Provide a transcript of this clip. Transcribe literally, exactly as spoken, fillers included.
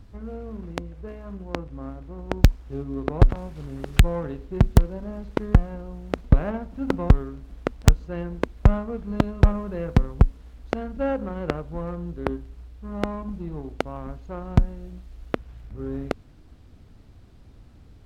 Lonely Ben was my beau, who were born and who already sister than Esther now. After the border, I sent I would live, I would ever. Since that night I've wandered from the old far side. Break